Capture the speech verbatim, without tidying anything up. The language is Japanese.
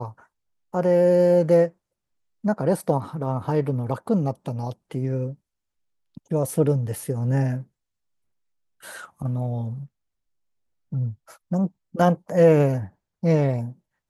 か。あれで、なんかレストラン入るの楽になったなっていう気はするんですよね。あの、うん。なん、なん、ええ、ええ。